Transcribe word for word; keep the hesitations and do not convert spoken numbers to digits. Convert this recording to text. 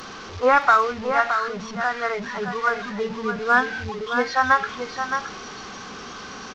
Ea Paul biak zuzendariaren aipugarri esanak, esanak,